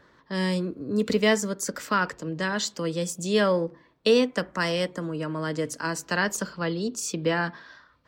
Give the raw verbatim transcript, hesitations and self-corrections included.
э, не привязываться к фактам, да, что я сделал это, поэтому я молодец, а стараться хвалить себя